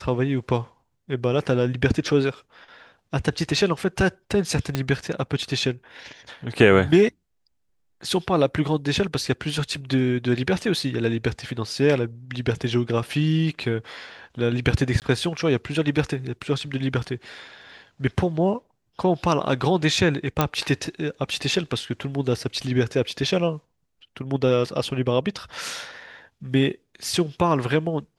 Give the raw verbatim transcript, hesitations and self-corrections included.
travailler ou pas. Et bah là, t'as la liberté de choisir. À ta petite échelle, en fait, t'as, t'as une certaine liberté à petite échelle. Ok, ouais. Mais si on parle à plus grande échelle, parce qu'il y a plusieurs types de, de liberté aussi. Il y a la liberté financière, la liberté géographique, euh, la liberté d'expression, tu vois, il y a plusieurs libertés, il y a plusieurs types de liberté. Mais pour moi, quand on parle à grande échelle et pas à petite, éte- à petite échelle, parce que tout le monde a sa petite liberté à petite échelle, hein, tout le monde a, a son libre arbitre, mais si on parle vraiment